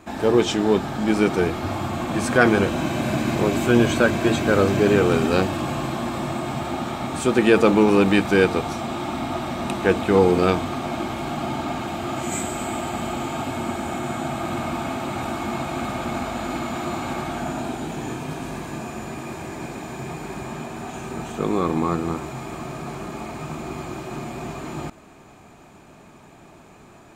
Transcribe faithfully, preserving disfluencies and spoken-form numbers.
Короче, вот без этой, без камеры. Вот сегодня ж так печка разгорелась, да? Все-таки это был забитый этот котел, да? Все нормально.